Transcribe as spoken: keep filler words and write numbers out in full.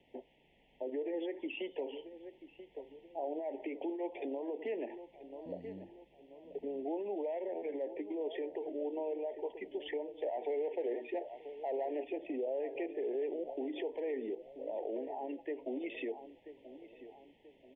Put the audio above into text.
mayores requisitos a un artículo que no lo tiene. En ningún lugar del artículo doscientos uno de la Constitución se hace referencia a la necesidad de que se dé un juicio previo, o un antejuicio.